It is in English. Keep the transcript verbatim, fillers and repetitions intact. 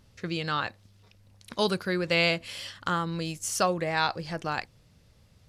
trivia night. All the crew were there. Um, we sold out. We had like